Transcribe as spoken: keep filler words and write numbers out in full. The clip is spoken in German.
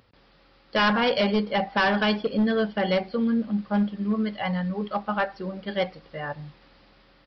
Dabei erlitt er zahlreiche innere Verletzungen und konnte nur mit einer Notoperation gerettet werden.